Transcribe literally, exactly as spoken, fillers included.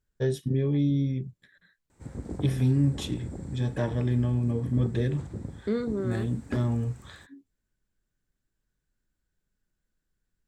dois mil e vinte já estava ali no novo modelo, né? Uhum. Então,